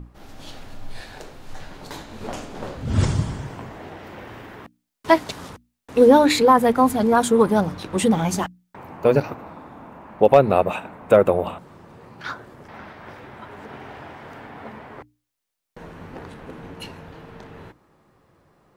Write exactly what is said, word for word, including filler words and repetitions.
哎，有钥匙落在刚才那家水果店了，我去拿一下。等下，我帮你拿吧，在这等我。好。